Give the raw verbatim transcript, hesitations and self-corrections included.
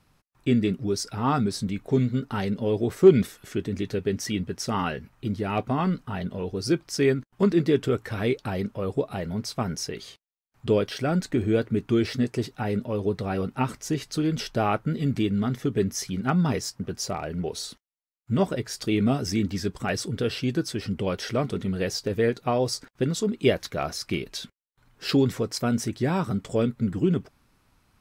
In den U S A müssen die Kunden ein Euro fünf für den Liter Benzin bezahlen, in Japan ein Euro siebzehn und in der Türkei ein Euro einundzwanzig. Deutschland gehört mit durchschnittlich ein Euro dreiundachtzig zu den Staaten, in denen man für Benzin am meisten bezahlen muss. Noch extremer sehen diese Preisunterschiede zwischen Deutschland und dem Rest der Welt aus, wenn es um Erdgas geht. Schon vor zwanzig Jahren träumten grüne